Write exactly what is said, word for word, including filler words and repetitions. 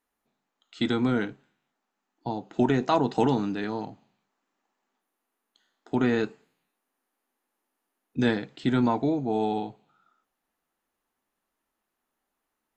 기름을 어, 볼에 따로 덜어 놓는데요. 볼에, 네, 기름하고 뭐